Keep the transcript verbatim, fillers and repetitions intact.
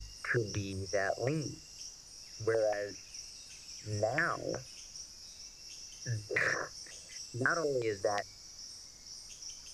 to be that lean. Whereas now, not only is that